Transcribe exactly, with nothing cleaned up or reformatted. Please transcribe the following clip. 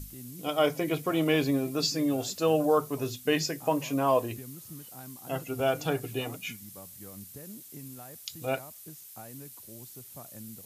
I think it's pretty amazing that this thing will still work with its basic functionality after that type of damage. That